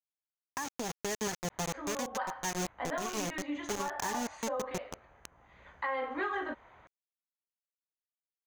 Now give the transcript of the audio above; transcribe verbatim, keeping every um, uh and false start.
real wet. And then what you do is you just let that soak in. And really the